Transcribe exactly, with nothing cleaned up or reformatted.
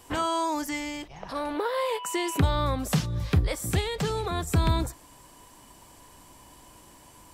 knows it. All my ex's moms listen to my songs.